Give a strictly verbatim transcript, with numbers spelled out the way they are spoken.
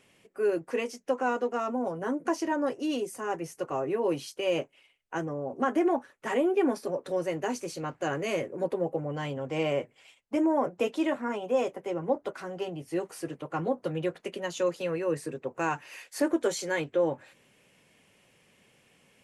クレジットカード側も何かしらのいいサービスとかを用意して、あの、まあ、でも、誰にでもそう当然出してしまったらね、元も子もないので、でも、できる範囲で、例えばもっと還元率良くするとか、もっと魅力的な商品を用意するとか、そういうことをしないと、